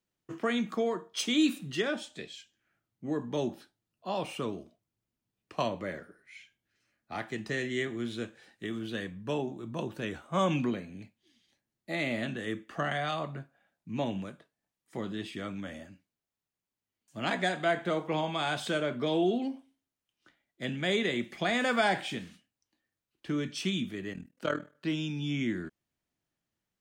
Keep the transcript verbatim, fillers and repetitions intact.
Supreme Court Chief Justice were both also pallbearers. I can tell you it was a, it was a both, both a humbling and a proud moment for this young man. When I got back to Oklahoma, I set a goal and made a plan of action to achieve it in thirteen years.